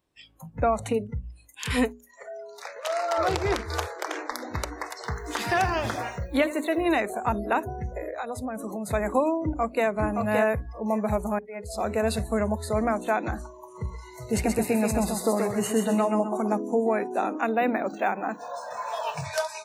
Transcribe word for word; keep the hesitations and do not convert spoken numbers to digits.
dotted. Hjälteträningen är för alla. Alla som har en funktionsvariation och även okay. om man behöver ha en ledsagare så får de också vara med och träna. Det ska inte finnas någon som står vid sidan om och kollar på, utan alla är med och tränar.